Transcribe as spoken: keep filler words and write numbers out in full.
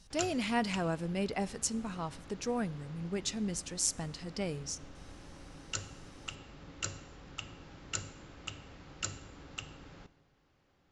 Dane had, however, made efforts in behalf of the drawing room in which her mistress spent her days.